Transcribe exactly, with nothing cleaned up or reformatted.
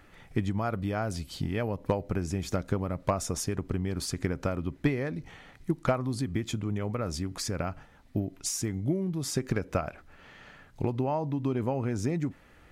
Edmar Biasi, que é o atual presidente da Câmara, passa a ser o primeiro secretário do P L, e o Carlos Ibete, do União Brasil, que será o segundo secretário. Clodoaldo Dorival Rezende,